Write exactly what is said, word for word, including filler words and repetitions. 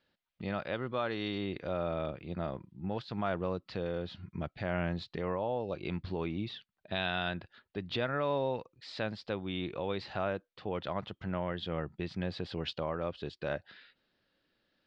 You know, everybody, uh, you know, most of my relatives, my parents, they were all like employees. And the general sense that we always had towards entrepreneurs or businesses or startups is that